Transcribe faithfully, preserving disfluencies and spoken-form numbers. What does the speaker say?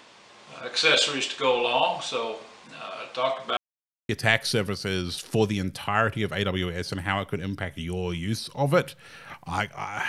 accessories to go along. So uh, I talked about attack surfaces for the entirety of A W S and how it could impact your use of it. I, I